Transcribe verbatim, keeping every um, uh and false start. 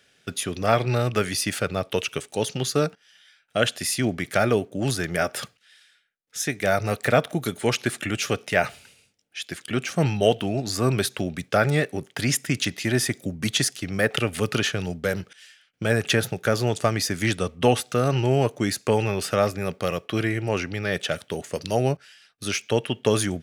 стационарна, да виси в една точка в космоса, а ще си обикаля около Земята. Сега, накратко какво ще включва тя? Ще включва модул за местообитание от триста и четирийсет кубически метра вътрешен обем. Мене, честно казано, това ми се вижда доста, но ако е изпълнено с разни апаратури, може би не е чак толкова много, защото този